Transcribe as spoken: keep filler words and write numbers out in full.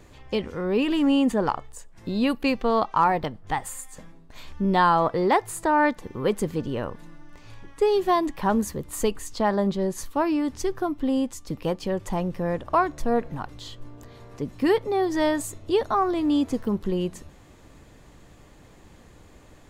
It really means a lot. You people are the best. Now let's start with the video. The event comes with six challenges for you to complete to get your tankard or third notch. The good news is you only need to complete